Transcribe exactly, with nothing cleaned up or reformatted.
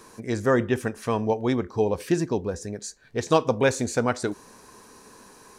is very different from what we would call a physical blessing. It's, it's not the blessing so much that